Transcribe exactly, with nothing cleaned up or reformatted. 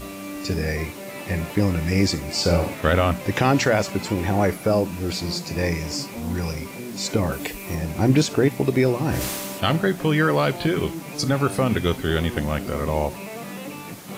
today and feeling amazing. So right on. The contrast between how I felt versus today is really stark, and I'm just grateful to be alive. I'm grateful you're alive too. It's never fun to go through anything like that at all.